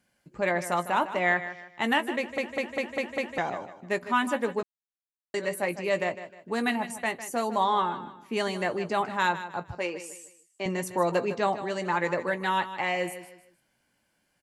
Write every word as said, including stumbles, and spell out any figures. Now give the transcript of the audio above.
put ourselves out there. And that's a big, big, big, big, big, big though. The concept of women, this idea that women have spent so long feeling that we don't have a place in this world, that we don't really matter, that we're not as